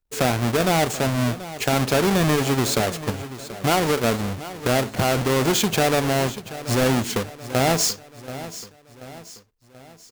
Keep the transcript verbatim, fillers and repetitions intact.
فهمیدن حرفمون کمترین انرژی رو صرف کنیم. مغز قدیم در پردازش کلمات ضعیفه. پس